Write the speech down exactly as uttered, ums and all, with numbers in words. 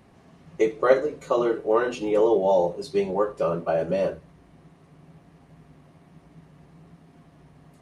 A brightly colored orange and yellow wall is being worked on by a man.